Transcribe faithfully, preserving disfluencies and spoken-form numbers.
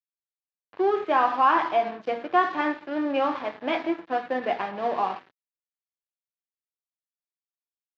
Pu Xiaohua and Jessica Tan Soon Neo has met this person that I know of.